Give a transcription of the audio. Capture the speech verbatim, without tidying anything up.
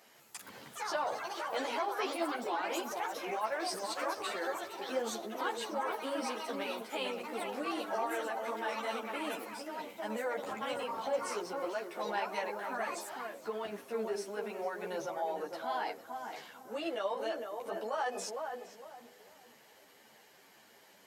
So, in the healthy human body, water's structure is much more easy to maintain because we are electromagnetic beings. And there are tiny pulses of electromagnetic currents going through this living organism all the time. We know that the blood's